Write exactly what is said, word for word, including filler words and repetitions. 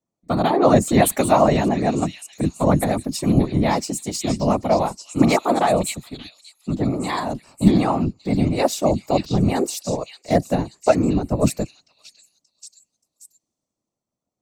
понравилось, я сказала, я, наверное, предполагаю, почему я частично была права. Мне понравился фильм. Для меня в нем перевешивал тот момент, что это, помимо того, что